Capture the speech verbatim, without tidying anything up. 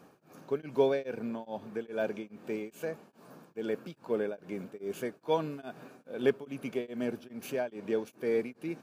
con il governo delle larghe intese, delle piccole larghe intese, con le politiche emergenziali e di austerity,